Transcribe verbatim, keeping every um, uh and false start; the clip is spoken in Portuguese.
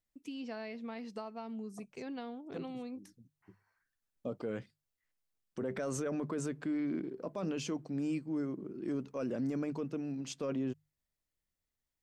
ti já és mais dada à música. Eu não, eu não muito. Ok. Por acaso é uma coisa que, opá, nasceu comigo. Eu, eu, olha, a minha mãe conta-me histórias